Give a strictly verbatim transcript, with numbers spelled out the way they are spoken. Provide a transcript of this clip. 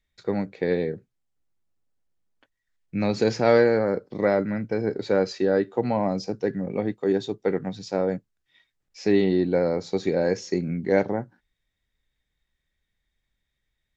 Es como que no se sabe realmente, o sea, sí hay como avance tecnológico y eso, pero no se sabe si la sociedad es sin guerra